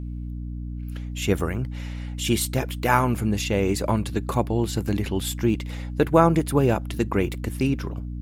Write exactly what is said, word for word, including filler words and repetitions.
Shivering, she stepped down from the chaise onto the cobbles of the little street that wound its way up to the great cathedral,